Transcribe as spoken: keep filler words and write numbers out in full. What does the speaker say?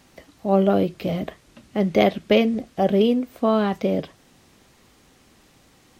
o Loegr yn derbyn yr un ffoadur.